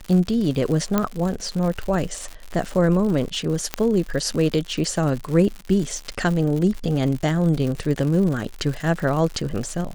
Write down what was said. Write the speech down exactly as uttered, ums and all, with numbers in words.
Indeed, it was not once nor twice that for a moment she was fully persuaded she saw a great beast coming leaping and bounding through the moonlight to have her all to himself.